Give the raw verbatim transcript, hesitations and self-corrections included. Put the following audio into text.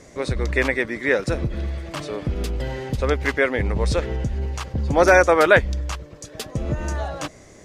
कसैको केही न केही बिग्रिहाल्छ सो सबै प्रिपेयरमा हिँड्नुपर्छ। मजा आयो तपाईँहरूलाई?